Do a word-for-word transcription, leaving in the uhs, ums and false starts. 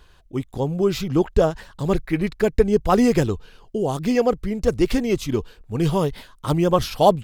ওই কমবয়সী লোকটা আমার ক্রেডিট কার্ডটা নিয়ে পালিয়ে গেল। ও আগেই আমার পিনটা দেখে নিয়েছিল। মনে হয় আমি আমার সব